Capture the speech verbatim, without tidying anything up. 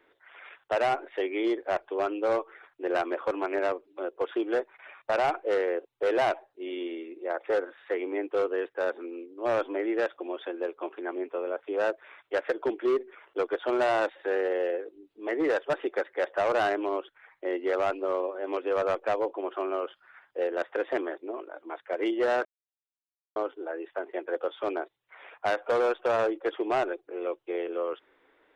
para seguir actuando de la mejor manera eh, posible para eh, velar y, y hacer seguimiento de estas nuevas medidas, como es el del confinamiento de la ciudad, y hacer cumplir lo que son las eh, medidas básicas que hasta ahora hemos eh, llevando hemos llevado a cabo, como son los eh, las tres M's, ¿no? Las mascarillas, la distancia entre personas. A todo esto hay que sumar lo que los